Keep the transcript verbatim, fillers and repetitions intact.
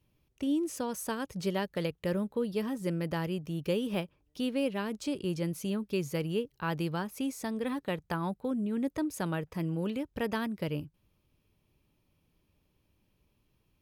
तीन सौ सात जिला कलेक्टरों को यह जिम्मेदारी दी गई है कि वे राज्य एजेंसियों के जरिए आदिवासी संग्रहकर्ताओं को न्यूनतम समर्थन मूल्य प्रदान करें।